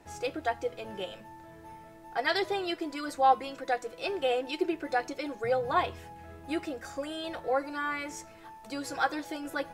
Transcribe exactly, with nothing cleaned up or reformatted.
Stay productive in-game. Another thing you can do is while being productive in-game, you can be productive in real life. You can clean, organize, do some other things like